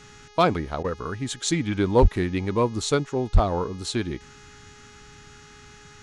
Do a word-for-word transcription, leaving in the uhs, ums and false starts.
Finally, however, he succeeded in locating above the central tower of the city.